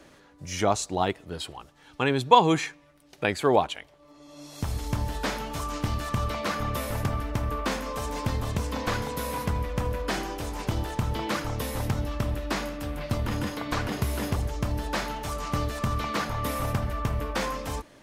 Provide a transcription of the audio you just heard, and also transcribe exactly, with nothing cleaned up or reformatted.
just like this one. My name is Bohush. Thanks for watching.